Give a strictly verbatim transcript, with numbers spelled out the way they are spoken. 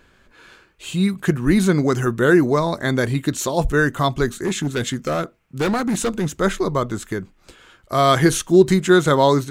he could reason with her very well and that he could solve very complex issues. And she thought there might be something special about this kid. Uh, his school teachers have always